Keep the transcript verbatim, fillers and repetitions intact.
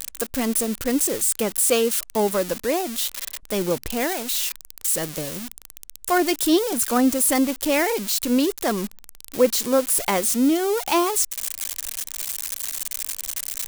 The prince and princess get safe over the bridge, they will perish," said they. "For the king is going to send a carriage to meet them, which looks as new as